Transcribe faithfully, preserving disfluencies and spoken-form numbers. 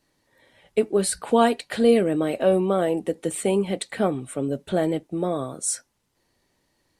It was quite clear in my own mind that the thing had come from the planet Mars.